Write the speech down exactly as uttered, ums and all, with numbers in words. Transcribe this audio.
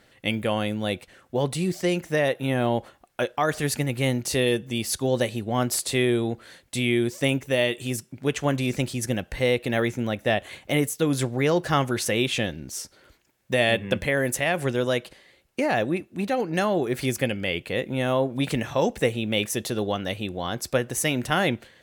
and going like, well, do you think that, you know, Arthur's going to get into the school that he wants to? Do you think that he's, which one do you think he's going to pick and everything like that? And it's those real conversations that mm-hmm. the parents have where they're like, yeah, we, we don't know if he's going to make it. You know, we can hope that he makes it to the one that he wants, but at the same time,